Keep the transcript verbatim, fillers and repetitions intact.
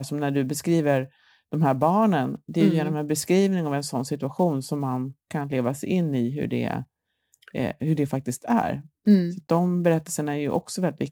Som när du beskriver de här barnen, det är ju mm. genom en beskrivning av en sån situation som man kan leva sig in i hur det, eh, hur det faktiskt är. Mm. Så de berättelserna är ju också väldigt